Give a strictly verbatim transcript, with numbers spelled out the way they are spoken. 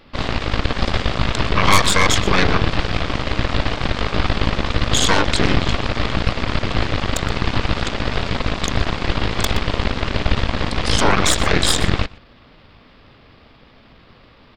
a hot sauce flavor. Salty. Sort of spicy.